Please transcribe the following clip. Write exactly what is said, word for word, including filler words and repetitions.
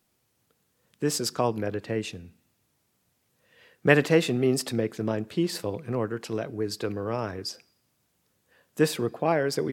This is called meditation. Meditation means to make the mind peaceful in order to let wisdom arise. This requires that we